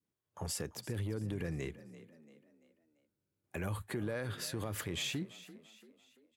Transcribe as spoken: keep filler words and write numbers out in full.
en cette période de l'année. Alors que l'air se rafraîchit,